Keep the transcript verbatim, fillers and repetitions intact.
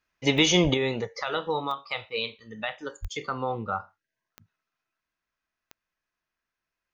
division during the Tullahoma Campaign and the Battle of Chickamauga.